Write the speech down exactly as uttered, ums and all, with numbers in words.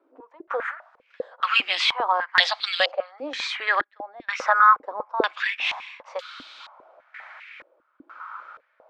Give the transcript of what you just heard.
pour vous? Oui, bien sûr. Euh, par exemple, en Nouvelle-Calédonie, j'y suis retournée récemment, quarante ans après. C'est...